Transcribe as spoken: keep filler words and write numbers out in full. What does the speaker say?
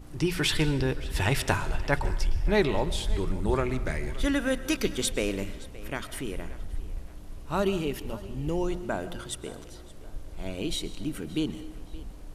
Die verschillende vijf talen, daar komt hij. Nederlands door Noralie Beijer. Zullen we tikkertje spelen? Vraagt Vera. Harry heeft nog nooit buiten gespeeld. Hij zit liever binnen.